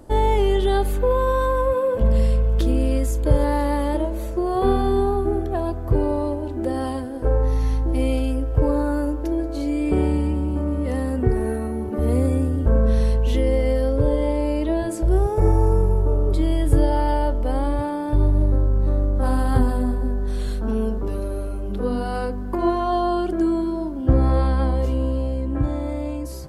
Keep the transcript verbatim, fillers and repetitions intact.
Beija-flor que espera a flor acordar enquanto o dia não vem. Geleiras vão desabar, mudando a cor do mar imenso.